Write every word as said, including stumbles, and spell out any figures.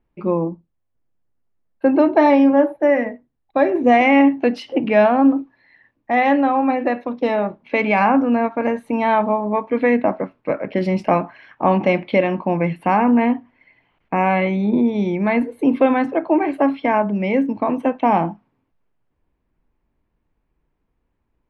Amigo, tudo bem, e você? Pois é, tô te ligando. É, não, mas é porque é feriado, né? Eu falei assim, ah, vou, vou aproveitar pra, pra- que a gente tá há um tempo querendo conversar, né? Aí, mas assim, foi mais pra conversar fiado mesmo. Como você tá?